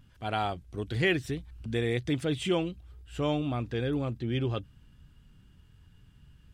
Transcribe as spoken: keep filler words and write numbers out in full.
para protegerse de esta infección son mantener un antivirus activo.